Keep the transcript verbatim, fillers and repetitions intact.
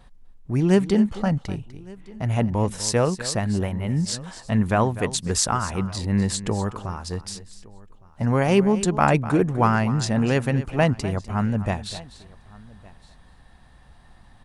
We lived in plenty, and had both silks and linens and velvets besides in the store closets, and were able to buy good wines and live in plenty upon the best.